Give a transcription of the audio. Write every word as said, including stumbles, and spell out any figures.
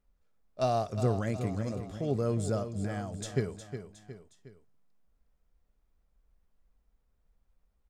uh, the uh, rankings. The I'm going to pull those pull up those now, now too. too.